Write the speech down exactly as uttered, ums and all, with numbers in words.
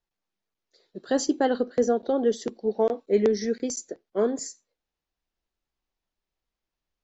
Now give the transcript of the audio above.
Le principal représentant de ce courant est le juriste Hans